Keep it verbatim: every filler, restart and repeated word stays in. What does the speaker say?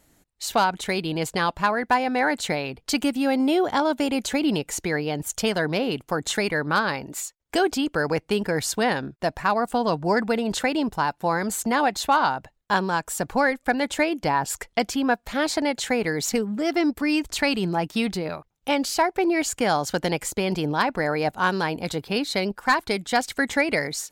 Schwab Trading is now powered by Ameritrade to give you a new elevated trading experience tailor-made for trader minds. Go deeper with Thinkorswim, the powerful award-winning trading platforms now at Schwab. Unlock support from the Trade Desk, a team of passionate traders who live and breathe trading like you do. And sharpen your skills with an expanding library of online education crafted just for traders.